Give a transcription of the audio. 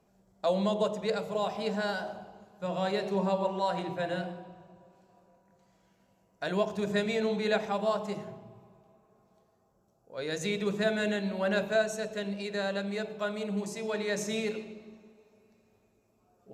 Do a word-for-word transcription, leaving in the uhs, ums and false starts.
أو مضت بأفراحها فغايتها والله الفناء. الوقت ثمين بلحظاته، ويزيد ثمناً ونفاسة إذا لم يبق منه سوى اليسير.